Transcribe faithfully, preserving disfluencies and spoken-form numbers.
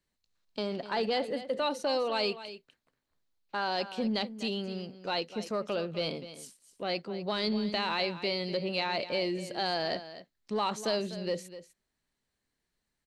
And I guess it's, it's also like uh, connecting like historical events. Like one that I've been looking at is uh, Lost of the